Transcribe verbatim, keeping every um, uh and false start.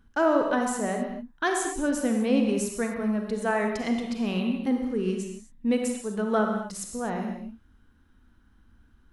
Oh, I said, I suppose there may be a sprinkling of desire to entertain and please, mixed with the love of display.